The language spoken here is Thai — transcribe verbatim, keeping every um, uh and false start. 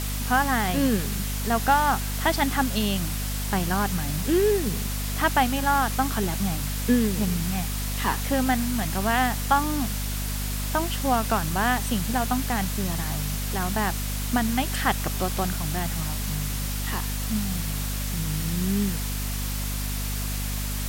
เพราะอะไรแล้วก็ถ้าฉันทำเองไปรอดไหมถ้าไปไม่รอดต้องคอลแลบไงอย่างนี้ไงคือมันเหมือนกับว่าต้องต้องชัวร์ก่อนว่าสิ่งที่เราต้องการคืออะไรแล้วแบบมันไม่ขัดกับตัวตนของแบรนด์ของเราค่ะ